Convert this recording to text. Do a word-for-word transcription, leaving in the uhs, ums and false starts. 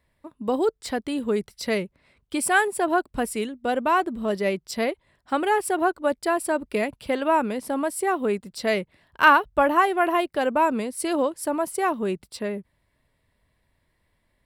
बहुत क्षति होइत छै, किसानसभक फसिल बर्बाद भऽ जाइत छै, हमरासभक बच्चासबकेँ खेलबामे समस्या होइत छै आ पढ़ाइ वढ़ाइ करबामे सेहो समस्या होइत छै।